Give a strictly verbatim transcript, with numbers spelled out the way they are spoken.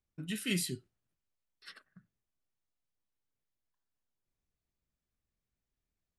Difícil.